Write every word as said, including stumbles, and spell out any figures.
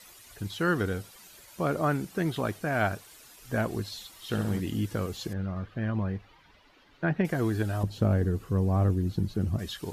conservative. But on things like that, that was certainly the ethos in our family. I think I was an outsider for a lot of reasons in high school.